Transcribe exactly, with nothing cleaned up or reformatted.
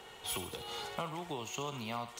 素的。那如果说你要